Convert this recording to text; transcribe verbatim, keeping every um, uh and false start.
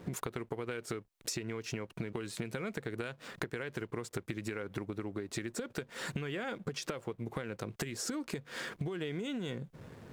в которую попадаются все не очень опытные пользователи интернета, когда копирайтеры просто передирают друг у друга эти рецепты. Но я, почитав вот буквально там три ссылки, более-менее